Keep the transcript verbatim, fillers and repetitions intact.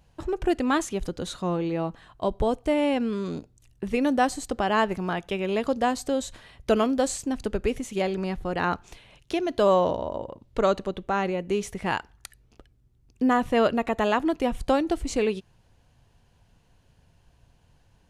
Έχουμε προετοιμάσει για αυτό το σχόλιο, οπότε δίνοντάς τους το παράδειγμα και λέγοντάς τους, τονώνοντας τους την αυτοπεποίθηση για άλλη μια φορά και με το πρότυπο του Πάρη αντίστοιχα, να, θεω... να καταλάβουν ότι αυτό είναι το φυσιολογικό.